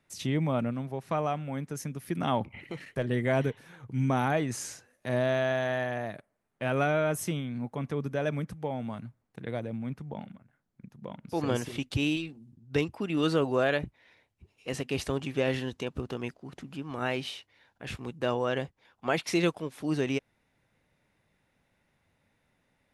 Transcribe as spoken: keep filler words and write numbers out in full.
assisti, mano, eu não vou falar muito assim do final, tá ligado? Mas é, ela, assim, o conteúdo dela é muito bom, mano, tá ligado? É muito bom, mano. Muito bom. Não Pô, sei mano, se. fiquei bem curioso agora. Essa questão de viagem no tempo eu também curto demais. Acho muito da hora. Por mais que seja confuso ali,